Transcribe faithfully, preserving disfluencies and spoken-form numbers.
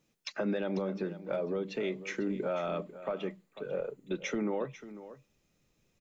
and then I'm going to uh, rotate true uh, project uh, the True North.